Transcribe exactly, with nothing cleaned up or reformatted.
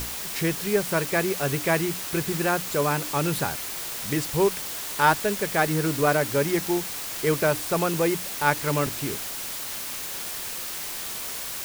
क्षेत्रीय सरकारी अधिकारी पृथ्वीराज चौहान अनुसार विस्फोट आतङ्ककारीहरूद्वारा गरिएको एउटा समन्वयित आक्रमण थियो।